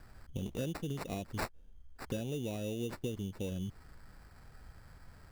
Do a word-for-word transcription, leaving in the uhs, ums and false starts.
When he entered his office, Stanley Weil was waiting for him.